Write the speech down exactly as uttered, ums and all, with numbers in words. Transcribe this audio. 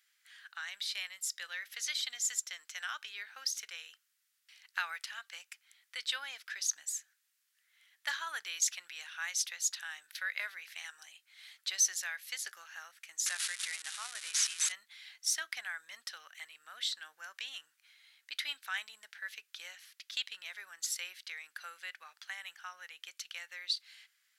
I'm Shannon Spiller, physician assistant, and I'll be your host today. Our topic, the joy of Christmas. The holidays can be a high-stress time for every family. Just as our physical health can suffer during the holiday season, so can our mental and emotional well-being. Between finding the perfect gift, keeping everyone safe during COVID while planning holiday get-togethers,